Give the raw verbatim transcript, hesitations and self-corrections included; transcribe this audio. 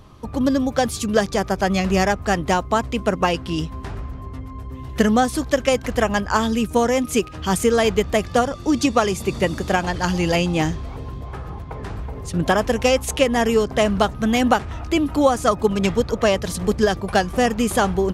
Hukum menemukan sejumlah catatan yang diharapkan dapat diperbaiki, termasuk terkait keterangan ahli forensik, hasil lie detektor, uji balistik, dan keterangan ahli lainnya. Sementara terkait skenario tembak-menembak, tim kuasa hukum menyebut upaya tersebut dilakukan Ferdy Sambo